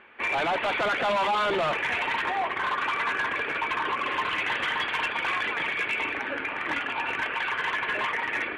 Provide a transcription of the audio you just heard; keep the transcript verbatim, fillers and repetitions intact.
Vai, l'altra sta la carovana.